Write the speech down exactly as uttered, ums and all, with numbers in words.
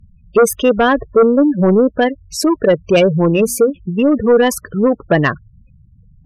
इसके बाद पुल्लिंग होने पर सुप्रत्यय होने से व्यूढोरस्क रूप बना।